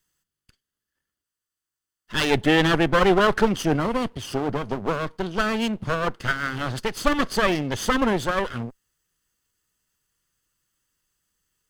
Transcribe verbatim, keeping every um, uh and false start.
How you doing, everybody? Welcome to another episode of the Walk the Line podcast. It's summertime. The summer is out and